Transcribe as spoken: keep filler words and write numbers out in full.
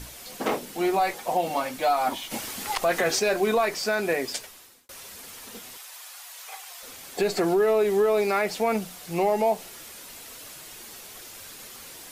We like, oh my gosh. Like I said, we like sundaes. Just a really, really nice one, normal.